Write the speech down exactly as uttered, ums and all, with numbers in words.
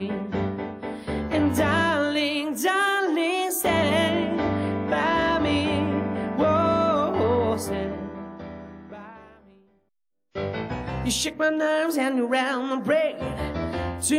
And darling, darling, stand by me. Whoa, stand by me. You shake my nerves and you round my brain.